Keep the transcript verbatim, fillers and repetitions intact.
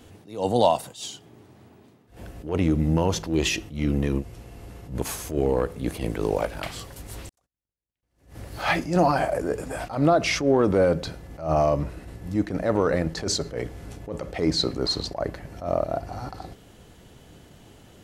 the Oval Office. What do you most wish you knew before you came to the White House? I, you know, I, I'm not sure that um, you can ever anticipate what the pace of this is like. Uh,